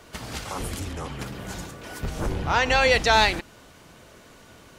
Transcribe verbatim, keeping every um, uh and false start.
I know you're dying.